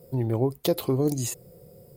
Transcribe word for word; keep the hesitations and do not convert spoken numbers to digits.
Numéro quatre-vingt-dix-sept.